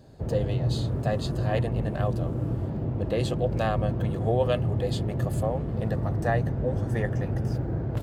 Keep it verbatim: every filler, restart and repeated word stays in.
T W S tijdens het rijden in een auto. Met deze opname kun je horen hoe deze microfoon in de praktijk ongeveer klinkt.